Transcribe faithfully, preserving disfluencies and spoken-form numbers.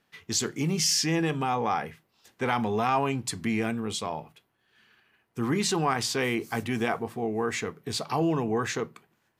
Is there any sin in my life that I'm allowing to be unresolved? The reason why I say I do that before worship is I want to worship